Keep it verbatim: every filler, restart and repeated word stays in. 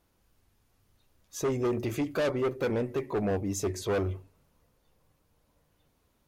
Se identifica abiertamente como bisexual.